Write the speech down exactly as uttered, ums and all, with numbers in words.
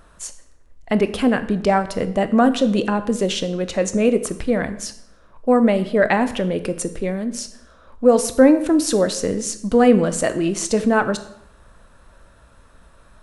and it cannot be doubted that much of the opposition which has made its appearance, or may hereafter make its appearance, will spring from sources, blameless at least, if not